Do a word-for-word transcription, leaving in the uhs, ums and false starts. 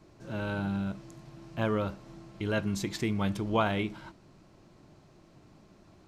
uh, error eleven sixteen went away.